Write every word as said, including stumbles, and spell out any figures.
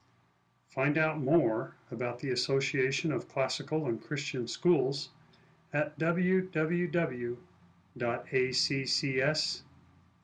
Find out more about the Association of Classical and Christian Schools at w w w dot a c c s